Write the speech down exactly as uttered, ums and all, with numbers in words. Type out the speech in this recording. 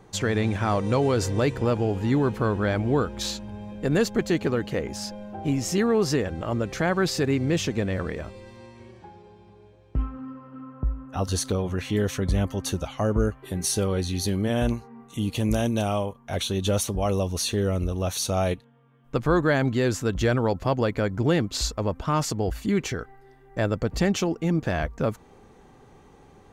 demonstrating how NOAA's lake-level viewer program works. In this particular case, he zeroes in on the Traverse City, Michigan area. I'll just go over here, for example, to the harbor. And so as you zoom in, you can then now actually adjust the water levels here on the left side. The program gives the general public a glimpse of a possible future and the potential impact of